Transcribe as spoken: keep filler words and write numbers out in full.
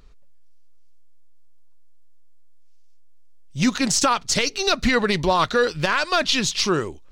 You can stop taking a puberty blocker. That much is true.